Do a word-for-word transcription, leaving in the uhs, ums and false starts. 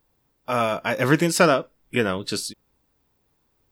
uh, I, everything's set up, you know, just